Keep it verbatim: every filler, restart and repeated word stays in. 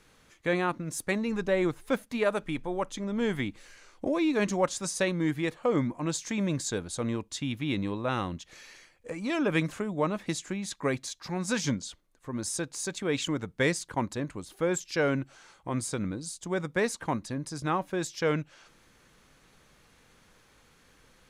Going out and spending the day with fifty other people watching the movie? Or are you going to watch the same movie at home on a streaming service on your T V in your lounge? You're living through one of history's great transitions. From a situation where the best content was first shown on cinemas to where the best content is now first shown